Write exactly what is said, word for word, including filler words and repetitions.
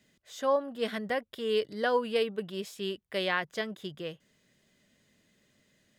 ꯁꯣꯝꯒꯤ ꯍꯟꯗꯛꯀꯤ ꯂꯧ ꯌꯩꯕꯒꯤꯁꯤ ꯀꯌꯥ ꯆꯪꯈꯤꯒꯦ?